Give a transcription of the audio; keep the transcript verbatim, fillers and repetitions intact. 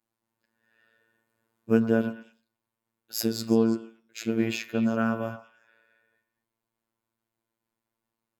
Vendar se zgolj človeška narava